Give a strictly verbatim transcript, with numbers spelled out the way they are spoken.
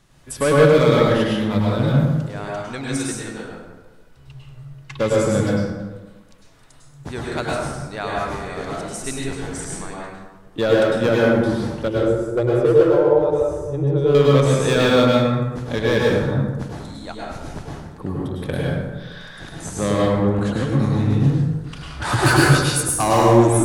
zwei Wörter da geschrieben hat, ne? Ja, nimm das Liste. Das ist nett. Ja, du kannst, ja, ja, das hintere ist gemeint. Ja, ja, ja, gut. Dann ist dann das hintere auch das hintere, was er dann errät, ne? Ja. Gut, okay. So, Knochen. Aus.